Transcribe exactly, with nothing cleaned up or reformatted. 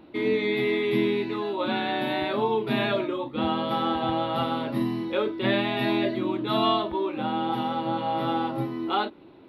Não é o meu lugar, eu tenho novo lar.